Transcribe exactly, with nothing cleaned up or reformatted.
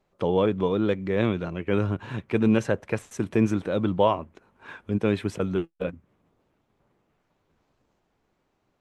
طويت بقول لك جامد انا كده. كده الناس هتكسل تنزل تقابل بعض وانت مش مصدق.